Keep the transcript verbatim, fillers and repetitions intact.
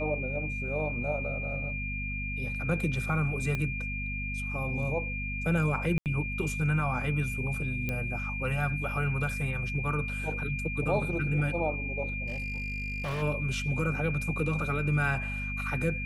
أول أيام الصيام، لا لا لا لا. هي كباكج فعلا مؤذيه جدا. سبحان الله. بالظبط. فانا اوعيه بال- تقصد ان انا اوعيه بالظروف اللي حواليها حوالين المدخن، يعني مش مجرد حاجه بالظبط. بتفك ضغطك ونظرة على قد ما. المجتمع للمدخن أصلا. اه، مش مجرد حاجه بتفك ضغطك على قد ما حاجات